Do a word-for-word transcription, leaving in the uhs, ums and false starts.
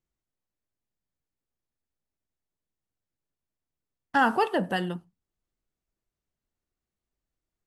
Ah, quello è bello.